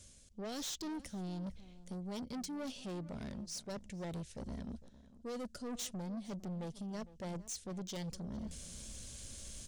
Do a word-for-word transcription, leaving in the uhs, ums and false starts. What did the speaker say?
Washed and clean, they went into a hay barn swept ready for them, where the coachman had been making up beds for the gentlemen.